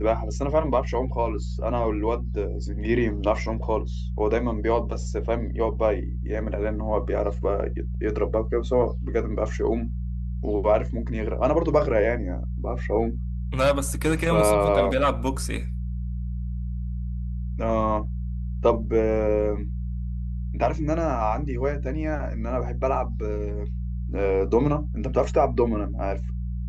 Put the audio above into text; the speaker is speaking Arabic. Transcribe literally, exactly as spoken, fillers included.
سباحة، بس أنا فعلا ما بعرفش أعوم خالص. أنا والواد زنجيري ما بنعرفش نعوم خالص. هو دايما بيقعد بس فاهم، يقعد بقى ي- يعمل إعلان إن هو بيعرف بقى يض- يضرب بقى كده، بس هو بجد ما بيعرفش يعوم. وبعرف ممكن يغرق، أنا برضو بغرق يعني ما بعرفش أعوم. لا بس كده كده مصطفى كان ف بيلعب بوكس ايه. آه طب آه، أنت عارف إن أنا عندي هواية تانية، إن أنا بحب ألعب آه، آه، دومنا. أنت بتعرفش تلعب دومنا أنا عارف.